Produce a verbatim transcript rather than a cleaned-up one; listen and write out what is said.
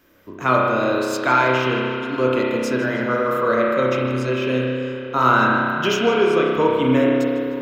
how the Sky should look at considering her for a head coaching position. Um, just what is like Pokey meant